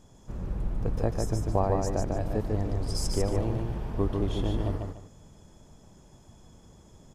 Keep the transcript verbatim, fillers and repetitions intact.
The text implies that method handles scaling, rotation, and